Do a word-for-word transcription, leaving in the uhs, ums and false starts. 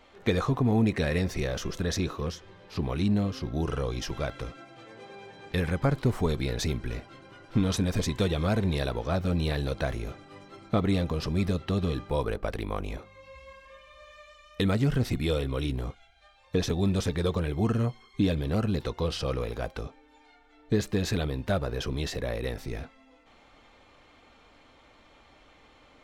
que dejó como única herencia a sus tres hijos, su molino, su burro y su gato. El reparto fue bien simple. No se necesitó llamar ni al abogado ni al notario. Habrían consumido todo el pobre patrimonio. El mayor recibió el molino, el segundo se quedó con el burro y al menor le tocó solo el gato. Este se lamentaba de su mísera herencia.